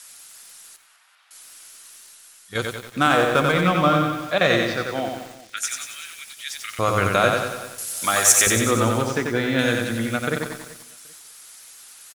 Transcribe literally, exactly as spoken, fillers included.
Eu, não, eu também não manjo. É, isso é bom. Assim, eu não manjo muito disso, pra falar a verdade. Mas querendo ou não, você ganha de mim na frequência.